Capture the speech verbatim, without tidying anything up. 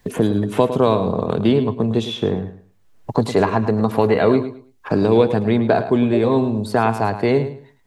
في الفترة دي ما كنتش ما كنتش إلى حد ما فاضي قوي، فاللي هو تمرين بقى كل يوم ساعة ساعتين.